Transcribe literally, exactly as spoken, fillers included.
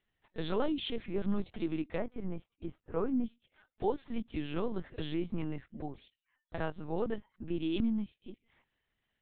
желающих вернуть привлекательность и стройность после тяжелых жизненных бурь, развода, беременности,